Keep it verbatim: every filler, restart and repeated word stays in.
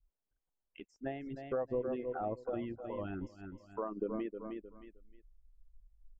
Its name is probably also influenced from the myth.